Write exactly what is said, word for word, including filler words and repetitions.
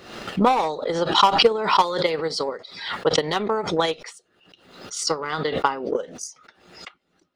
Mull is a popular holiday resort with a number of lakes surrounded by woods.